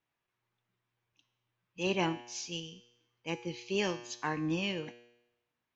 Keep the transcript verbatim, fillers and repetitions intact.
They don't see that the fields are new.